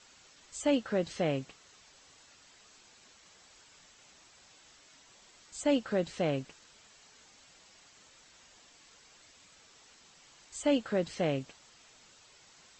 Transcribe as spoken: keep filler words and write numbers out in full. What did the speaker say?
Sacred fig. Sacred fig. Sacred fig.